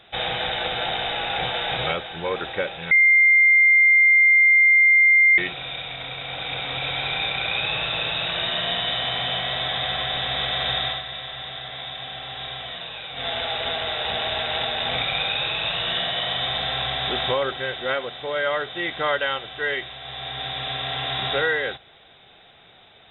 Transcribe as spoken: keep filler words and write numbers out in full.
That's the motor cutting in. This motor can't drive a toy R C car down the street. I'm serious.